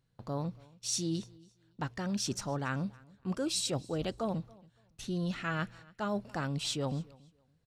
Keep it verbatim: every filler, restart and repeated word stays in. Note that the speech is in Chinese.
讲是目光是粗人，毋过俗话咧讲，天下九工上，